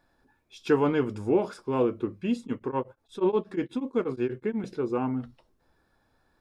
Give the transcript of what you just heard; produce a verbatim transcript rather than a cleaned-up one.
що вони вдвох склали ту пісню про солодкий цукор з гіркими сльозами.